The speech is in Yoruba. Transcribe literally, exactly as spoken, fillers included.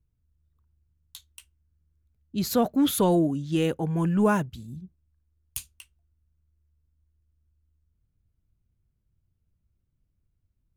Ìsọkúsọ ò yẹ ọmọlúàbí.